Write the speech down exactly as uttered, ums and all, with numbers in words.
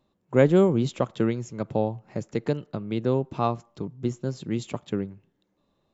gradual restructuring Singapore has taken a middle path to business restructuring